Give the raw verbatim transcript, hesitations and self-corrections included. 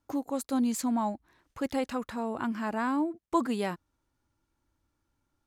दुखु खस्थ'नि समाव फोथायथावथाव आंहा रावबो गैया।